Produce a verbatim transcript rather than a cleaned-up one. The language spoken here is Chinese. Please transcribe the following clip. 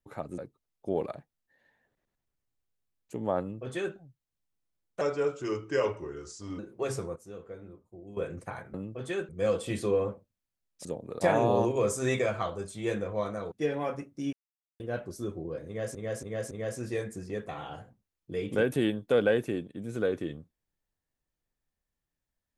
卡才过来，就蛮我觉得大家觉得吊诡的是，为什么只有跟湖人谈？我觉得没有去说这种的。像我如果是一个好的 G M 的话，那我电话第第一应该不是湖人，应该是应该是应该是应该是先直接打雷霆。雷霆对雷霆一定是雷霆。